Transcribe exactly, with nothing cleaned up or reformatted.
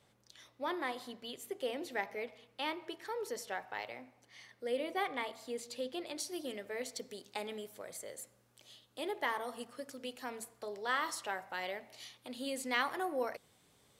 One night, he beats the game's record and becomes a starfighter. Later that night, he is taken into the universe to beat enemy forces. In a battle, he quickly becomes the last starfighter, and he is now in a war